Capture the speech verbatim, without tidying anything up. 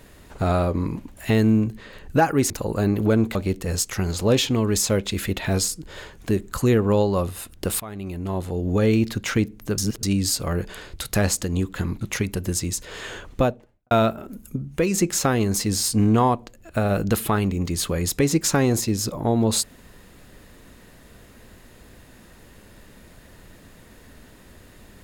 Um, and that research, and when it as translational research, if it has the clear role of defining a novel way to treat the disease or to test a new com- to treat the disease. But uh, basic science is not uh, defined in these ways. Basic science is almost